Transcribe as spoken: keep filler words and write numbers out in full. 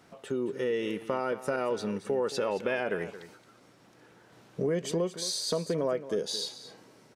to a five thousand four cell battery, which looks something like this.